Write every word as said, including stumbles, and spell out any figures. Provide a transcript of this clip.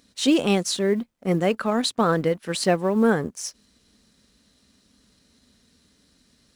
She answered, and they corresponded for several months.